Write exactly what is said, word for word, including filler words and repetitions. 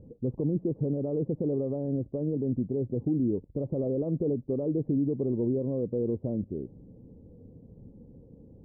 Los comicios generales se celebrarán en España el veintitrés de julio, tras el adelanto electoral decidido por el gobierno de Pedro Sánchez.